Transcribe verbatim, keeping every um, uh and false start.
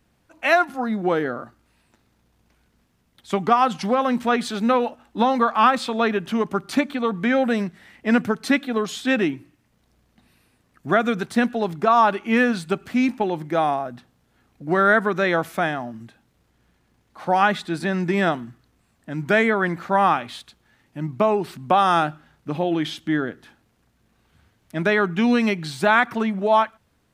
everywhere. So God's dwelling place is no longer isolated to a particular building in a particular city. Rather, the temple of God is the people of God wherever they are found. Christ is in them, and they are in Christ, and both by the Holy Spirit. And they are doing exactly what